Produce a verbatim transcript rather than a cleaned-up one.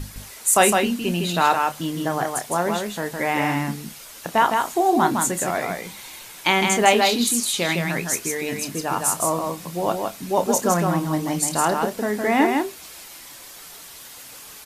Sophie finished up in the Let's Flourish program about four months ago. And today she's sharing her experience with us of what, what was going on when they started the program,